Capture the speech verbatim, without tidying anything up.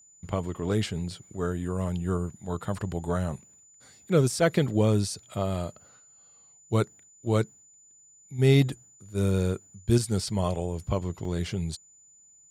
public relations where you're on your more comfortable ground. You know, the second was uh, what what made the business model of public relations